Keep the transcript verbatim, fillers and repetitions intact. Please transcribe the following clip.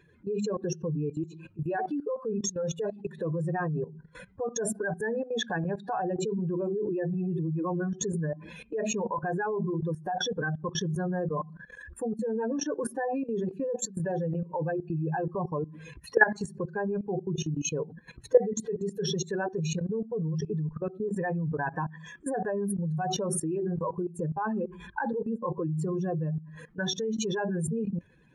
Nie chciał też powiedzieć, w jakich okolicznościach i kto go zranił. Podczas sprawdzania mieszkania w toalecie mundurowi ujawnili drugiego mężczyznę. Jak się okazało, był to starszy brat pokrzywdzonego. Funkcjonariusze ustalili, że chwilę przed zdarzeniem obaj pili alkohol. W trakcie spotkania pokłócili się. Wtedy czterdziestosześciolatek sięgnął po nóż i dwukrotnie zranił brata, zadając mu dwa ciosy, jeden w okolice pachy, a drugi w okolice żeber. Na szczęście żaden z nich nie